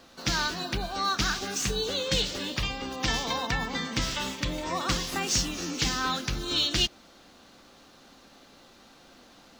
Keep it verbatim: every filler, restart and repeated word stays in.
我在寻找一